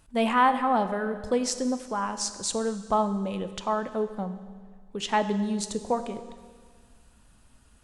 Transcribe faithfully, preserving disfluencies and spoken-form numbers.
They had, however, placed in the flask a sort of bung made of tarred oakum, which had been used to cork it.